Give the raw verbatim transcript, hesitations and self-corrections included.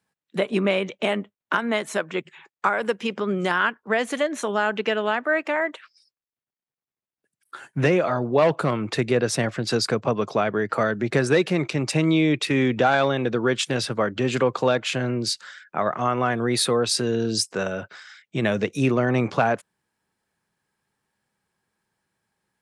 that you made. And on that subject, are the people not residents allowed to get a library card? They are welcome to get a San Francisco Public Library card because they can continue to dial into the richness of our digital collections, our online resources, the, you know, the e-learning platform.